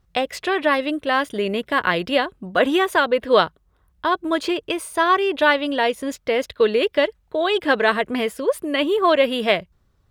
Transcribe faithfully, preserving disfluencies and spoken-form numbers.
Extra driving class लेने का idea बढ़िया साबित हुआ। अब मुझे इस सारे ड्राइविंग लाइसेंस टेस्ट को लेकर कोई घबराहट महसूस नहीं हो रही है।